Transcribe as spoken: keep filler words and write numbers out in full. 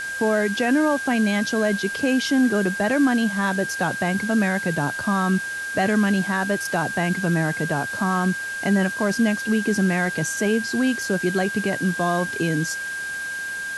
For general financial education, go to better money habits dot bank of america dot com, better money habits dot bank of america dot com. And then, of course, next week is America Saves Week. So if you'd like to get involved in